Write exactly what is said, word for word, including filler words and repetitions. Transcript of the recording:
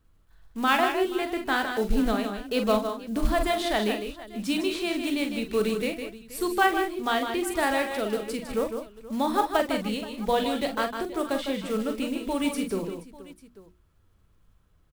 মারাভিল্লেতে তাঁর অভিনয় এবং দু হাজার সালে জিমি শেরগিলের বিপরীতে সুপারহিট মাল্টি-স্টারার চলচ্চিত্র মহাব্বতে দিয়ে বলিউডে আত্মপ্রকাশের জন্য তিনি পরিচিত।